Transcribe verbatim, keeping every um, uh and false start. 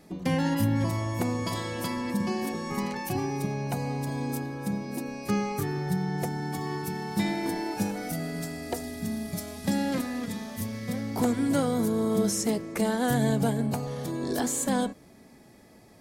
Cuando se acaban las